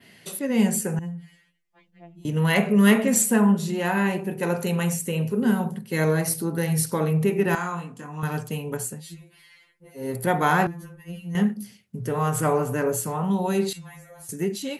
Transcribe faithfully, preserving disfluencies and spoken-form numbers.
Diferença, né? E não é, não é questão de, ai, porque ela tem mais tempo, não, porque ela estuda em escola integral, então ela tem bastante eh, trabalho também, né? Então as aulas dela são à noite, mas ela se dedica,